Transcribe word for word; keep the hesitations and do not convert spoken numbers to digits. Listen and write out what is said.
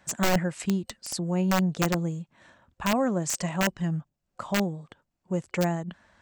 on her feet, swaying giddily, powerless to help him, cold with dread.